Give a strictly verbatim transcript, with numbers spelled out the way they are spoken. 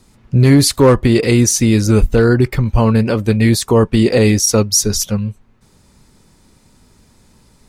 Nu Scorpii A C is the third component of the Nu Scorpii A subsystem.